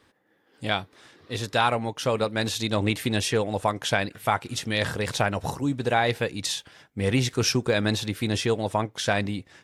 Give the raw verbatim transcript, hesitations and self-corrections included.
Ja, is het daarom ook zo dat mensen die nog niet financieel onafhankelijk zijn vaak iets meer gericht zijn op groeibedrijven, iets meer risico's zoeken en mensen die financieel onafhankelijk zijn, die